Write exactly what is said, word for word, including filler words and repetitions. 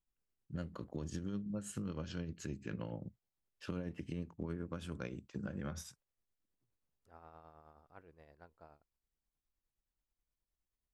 なんかこう自分が住む場所についての将来的にこういう場所がいいっていうのあります？ああ、あるね。なんか、